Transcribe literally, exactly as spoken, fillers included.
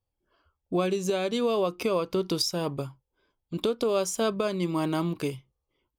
Walizaliwa wakiwa watoto saba. Mtoto wa saba ni mwanamke.